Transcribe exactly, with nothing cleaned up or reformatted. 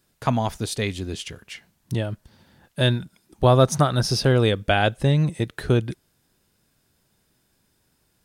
come off the stage of this church. Yeah. And while that's not necessarily a bad thing, it could